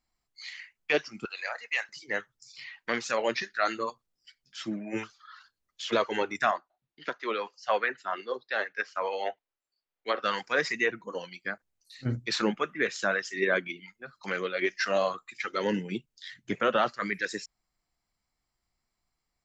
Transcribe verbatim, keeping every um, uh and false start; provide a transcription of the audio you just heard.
Poi ho aggiunto delle varie piantine, ma mi stavo concentrando su, sulla comodità. Infatti volevo, stavo pensando, ultimamente stavo guardando un po' le sedie ergonomiche, mm. che sono un po' diverse dalle sedie da gaming, come quella che, c'ho, che abbiamo noi, che però tra l'altro a me già si è